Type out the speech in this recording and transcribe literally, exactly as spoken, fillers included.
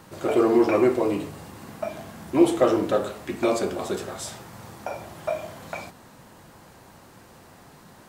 который можно выполнить, ну, скажем так, пятнадцать-двадцать раз.